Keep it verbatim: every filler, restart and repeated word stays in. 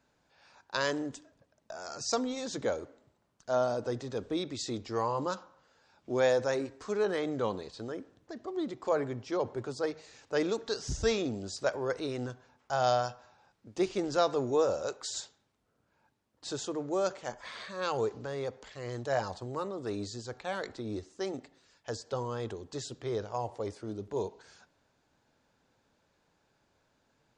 And uh, some years ago, uh, they did a B B C drama where they put an end on it, and they, they probably did quite a good job, because they, they looked at themes that were in uh, Dickens' other works to sort of work out how it may have panned out. And one of these is a character you think has died or disappeared halfway through the book.